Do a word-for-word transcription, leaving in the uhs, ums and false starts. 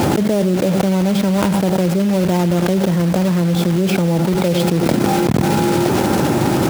دارید. احتمالا شما اسباب‌بازی مورد علاقه که همدم همیشگی شما بود داشتید.